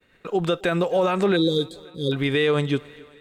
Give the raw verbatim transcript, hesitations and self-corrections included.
updateando o dándole like al video en YouTube.